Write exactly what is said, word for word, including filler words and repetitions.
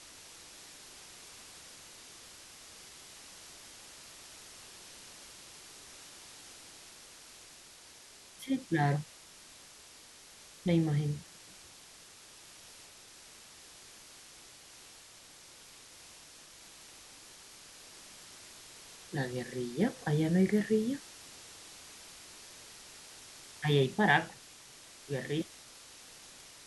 Sí, claro, me imagino. La guerrilla, allá no hay guerrilla, allá hay paraco, guerrilla.